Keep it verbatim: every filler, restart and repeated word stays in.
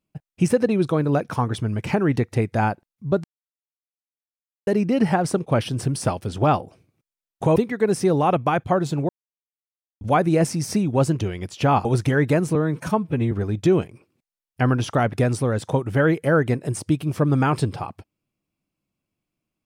He said that he was going to let Congressman McHenry dictate that, but that he did have some questions himself as well. Quote, I think you're going to see a lot of bipartisan work on why the S E C wasn't doing its job. What was Gary Gensler and company really doing? Emmer described Gensler as, quote, very arrogant and speaking from the mountaintop.